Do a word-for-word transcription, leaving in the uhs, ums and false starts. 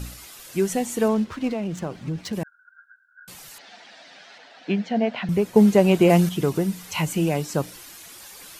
요사스러운 풀이라 해서 요초라. 인천의 담배 공장에 대한 기록은 자세히 알 수 없다.